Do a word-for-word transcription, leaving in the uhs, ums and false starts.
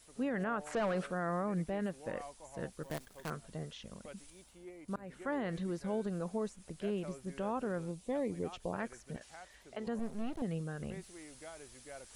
"We are not selling for our own benefit," said Rebecca confidentially. "My friend who is holding the horse at the gate is the daughter of a very rich blacksmith and doesn't need any money."